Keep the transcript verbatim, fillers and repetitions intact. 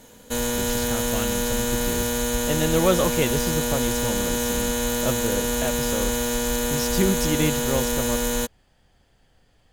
which is kind of fun and something to do. And then there was, okay, this is the funniest moment of the scene, of the episode. These two teenage girls come up